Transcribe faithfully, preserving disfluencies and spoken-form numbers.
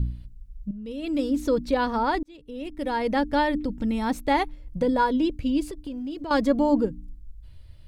में नेईं सोचेआ हा जे एह् कराए दा घर तुप्पने आस्तै दलाली फीस किन्नी वाजब होग!